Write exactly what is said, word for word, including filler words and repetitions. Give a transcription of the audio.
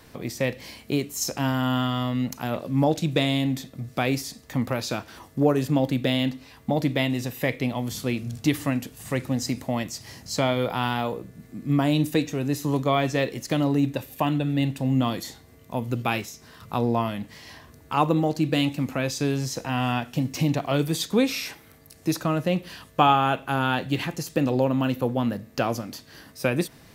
We said it's um, a multi-band bass compressor. What is multi-band? Multi-band is affecting obviously different frequency points. So uh, main feature of this little guy is that it's going to leave the fundamental note of the bass alone. Other multi-band compressors uh, can tend to over squish this kind of thing, but uh, you'd have to spend a lot of money for one that doesn't. So this